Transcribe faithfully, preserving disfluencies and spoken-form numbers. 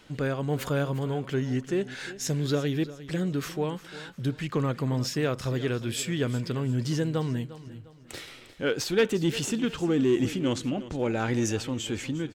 Mon père, mon frère, mon oncle y étaient. Ça nous arrivait plein de fois depuis qu'on a commencé à travailler là-dessus, il y a maintenant une dizaine d'années. Euh, cela a été difficile de trouver les, les financements pour la réalisation de ce film.